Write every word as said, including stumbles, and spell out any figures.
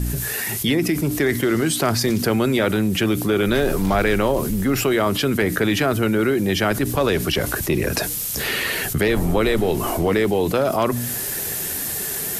Yeni teknik direktörümüz Tahsin Tam'ın yardımcılıklarını Mareno, Gürsoy Yalçın ve kaleci antrenörü Necati Pala yapacak denildi. Ve voleybol. Voleybolda Avrupa